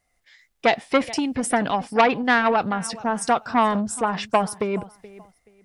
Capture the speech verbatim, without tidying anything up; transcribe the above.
Get fifteen percent off right now at masterclass dot com slash boss babe.